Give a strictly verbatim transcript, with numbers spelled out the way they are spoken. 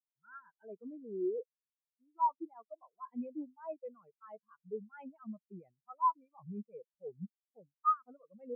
มากอะไรก็ไม่รู้รอบที่แล้วก็บอกว่าอันนี้ดูไหม้ไปหน่อยปลายผักดูไหม้ให้เอามาเปลี่ยนพอรอบนี้บอกมีเศษผมผมป้าเขาเลยบอกก็ไม่รู้